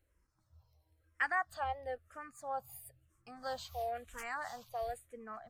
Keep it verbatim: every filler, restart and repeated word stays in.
At that time, the consort's English horn player and soloist did not